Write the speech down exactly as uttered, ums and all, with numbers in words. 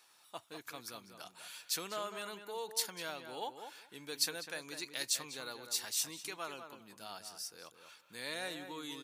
감사합니다. 전화하면 꼭 참여하고 임백천의 백뮤직 애청자라고 자신있게 말할 겁니다 하셨어요. 네, 육오일